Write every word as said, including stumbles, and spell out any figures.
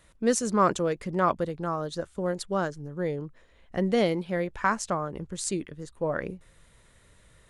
Missus Mountjoy could not but acknowledge that Florence was in the room, and then Harry passed on in pursuit of his quarry.